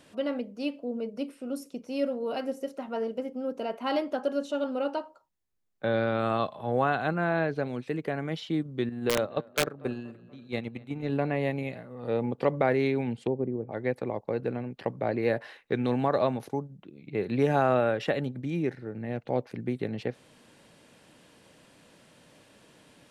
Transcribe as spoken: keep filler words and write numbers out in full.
ربنا مديك ومديك فلوس كتير وقادر تفتح بدل البيت اتنين وتلاتة، هل انت ترضى تشغل مراتك؟ أه هو انا زي ما قلت لك انا ماشي بالاكتر بال يعني بالدين اللي انا يعني آه، متربى عليه ومن صغري، والحاجات العقائد اللي انا متربى عليها انه المرأة مفروض ليها شأن كبير ان هي بتقعد في البيت. يعني شايف